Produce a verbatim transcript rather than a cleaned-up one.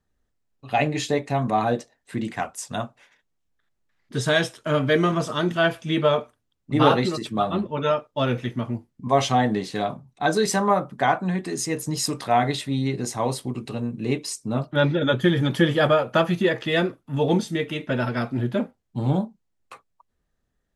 reingesteckt haben, war halt für die Katz, ne? Das heißt, äh, wenn man was angreift, lieber Lieber warten und richtig sparen machen. oder ordentlich machen. Wahrscheinlich, ja. Also ich sag mal, Gartenhütte ist jetzt nicht so tragisch wie das Haus, wo du drin lebst, ne? Na, natürlich, natürlich. Aber darf ich dir erklären, worum es mir geht bei der Gartenhütte? Mhm.